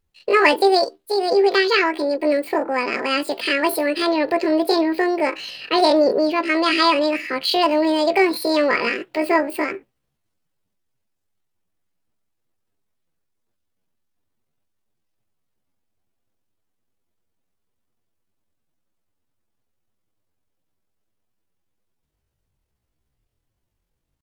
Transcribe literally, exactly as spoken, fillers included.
那我这个这个议会大厦我肯定不能错过了，我要去看，我喜欢看这种不同的建筑风格，而且你你说旁边还有那个好吃的东西，那就更吸引我了，不错不错。